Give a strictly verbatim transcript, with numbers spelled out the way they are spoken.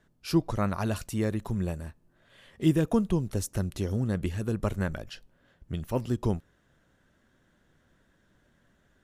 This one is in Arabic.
شكرا على اختياركم لنا. إذا كنتم تستمتعون بهذا البرنامج من فضلكم